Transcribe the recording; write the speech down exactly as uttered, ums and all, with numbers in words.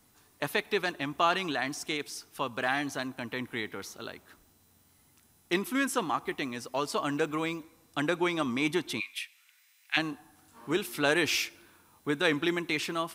effective and empowering landscapes for brands and content creators alike. Influencer marketing is also undergoing, undergoing a major change and will flourish with the implementation of